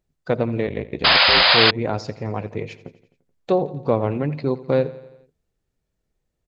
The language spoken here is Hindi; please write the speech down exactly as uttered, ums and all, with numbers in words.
कदम ले लेके जाए, कोई भी आ सके हमारे देश में। तो गवर्नमेंट के ऊपर